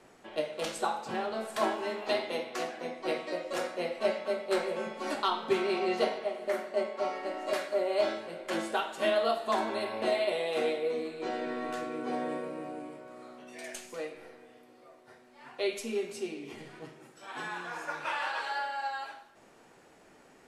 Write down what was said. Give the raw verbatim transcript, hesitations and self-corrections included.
Stop telephoning me, I'm busy. Stop telephoning me. Wait, A T and T.